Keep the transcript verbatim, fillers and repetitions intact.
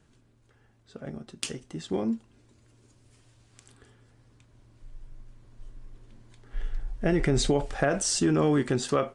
So I'm going to take this one. And you can swap heads, you know, you can swap